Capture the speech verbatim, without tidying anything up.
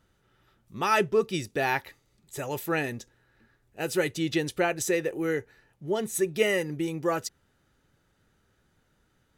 MyBookie's back. Tell a friend. That's right, D J's proud to say that we're once again being brought to